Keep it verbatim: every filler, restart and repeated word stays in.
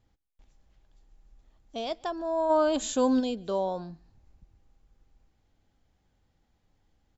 это мой шумный дом